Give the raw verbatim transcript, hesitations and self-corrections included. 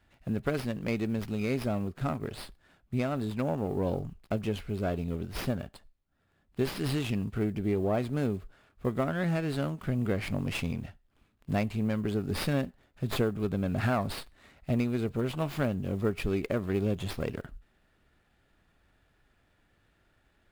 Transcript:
and the President made him his liaison with Congress, beyond his normal role of just presiding over the Senate. This decision proved to be a wise move, for Garner had his own congressional machine. Nineteen members of the Senate had served with him in the House, and he was a personal friend of virtually every legislator.